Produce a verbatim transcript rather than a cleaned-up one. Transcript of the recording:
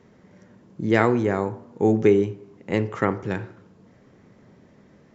Llao Llao Obey and Crumpler